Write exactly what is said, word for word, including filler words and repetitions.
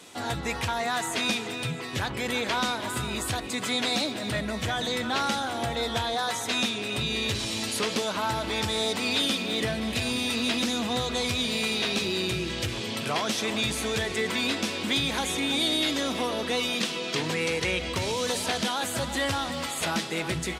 दिखाया सी लग रहा सी सच जिवें मैनू गल नाल लाया सी। सुबह भी मेरी रंगीन हो गई, रोशनी सूरज दी भी हसीन हो गई। तू मेरे कोल सदा सजना, साडे विच